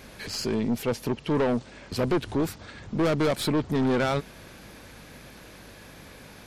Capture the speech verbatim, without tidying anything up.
z infrastrukturą zabytków byłaby absolutnie nierealna.